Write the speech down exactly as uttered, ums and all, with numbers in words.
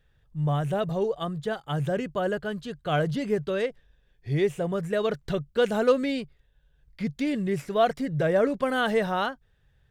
माझा भाऊ आमच्या आजारी पालकांची काळजी घेतोय हे समजल्यावर थक्क झालो मी. किती निःस्वार्थी दयाळूपणा आहे हा.